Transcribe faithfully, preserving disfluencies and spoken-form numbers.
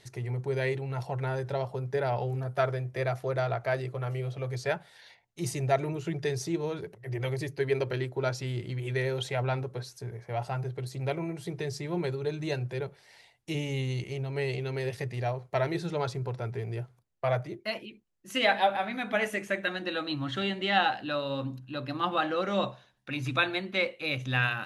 Es que yo me pueda ir una jornada de trabajo entera o una tarde entera fuera a la calle con amigos o lo que sea, y sin darle un uso intensivo, porque entiendo que si estoy viendo películas y, y videos y hablando, pues se, se baja antes, pero sin darle un uso intensivo me dure el día entero y, y no me, y no me deje tirado. Para mí eso es lo más importante hoy en día. ¿Para ti? Eh, y- sí, a, a mí me parece exactamente lo mismo. Yo hoy en día lo, lo que más valoro principalmente es la,